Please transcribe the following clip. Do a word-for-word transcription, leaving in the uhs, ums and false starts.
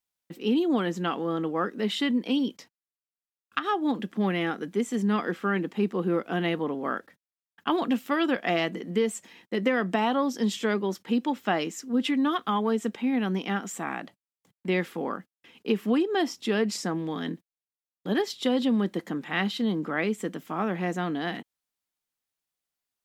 If anyone is not willing to work, they shouldn't eat. I want to point out that this is not referring to people who are unable to work. I want to further add that this that there are battles and struggles people face which are not always apparent on the outside. Therefore, if we must judge someone, let us judge him with the compassion and grace that the Father has on us.